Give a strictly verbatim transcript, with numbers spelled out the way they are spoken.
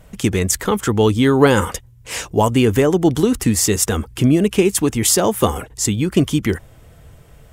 documents comfortable year-round, while the available Bluetooth system communicates with your cell phone so you can keep your